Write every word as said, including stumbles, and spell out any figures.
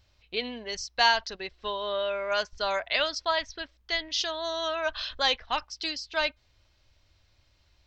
In this battle before us, our arrows fly swift and sure, like hawks to strike